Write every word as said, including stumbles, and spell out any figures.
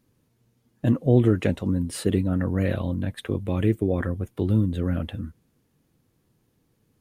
An older gentleman sitting on a rail next to a body of water with balloons around him.